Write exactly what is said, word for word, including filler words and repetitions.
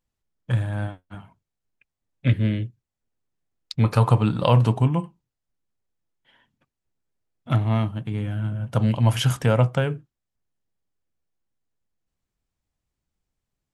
آه. مهم. من كوكب الأرض كله. اها إيه. طب ما فيش اختيارات طيب؟